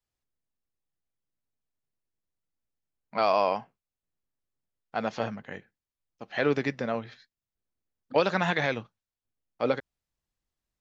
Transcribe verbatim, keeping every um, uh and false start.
اه اه، انا فاهمك، ايوه. طب حلو ده جدا قوي. اقول لك انا حاجه حلوه.